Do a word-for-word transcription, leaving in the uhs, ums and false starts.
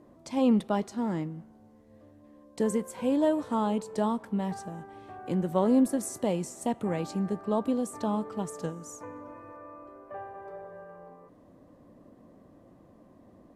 tamed by time? Does its halo hide dark matter in the volumes of space separating the globular star clusters?